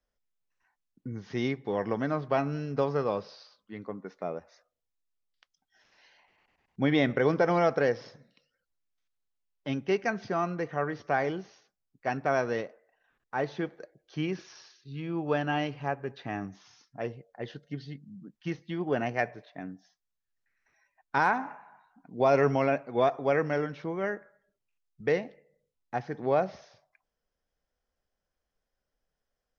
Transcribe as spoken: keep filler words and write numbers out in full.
Sí, por lo menos van dos de dos bien contestadas. Muy bien, pregunta número tres. ¿En qué canción de Harry Styles canta la de I should kiss you when I had the chance? I, I should kiss you, kiss you when I had the chance. A. Watermelon, watermelon Sugar. B. As It Was.